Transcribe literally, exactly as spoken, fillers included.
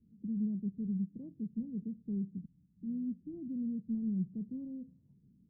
три дня после регистрации снова тут получить. И еще один есть момент, который